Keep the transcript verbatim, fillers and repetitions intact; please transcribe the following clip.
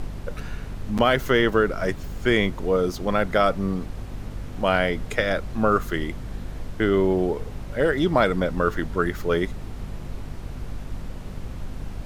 My favorite, I think, was when I'd gotten my cat Murphy, who Eric, you might have met Murphy briefly.